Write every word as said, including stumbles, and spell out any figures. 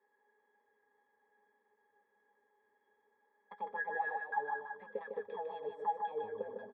I think we're gonna uh, pick it up with Kelly in a second.